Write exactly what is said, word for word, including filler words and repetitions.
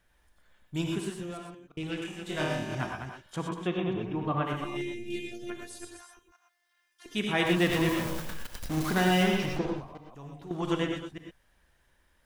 밍크 스스로가 비행을 촉진하기 위한 적극적인 외교 방안에 대해 밝혔습니다. 특히 바이든 대통령은 우크라이나의 주권 영토 보전에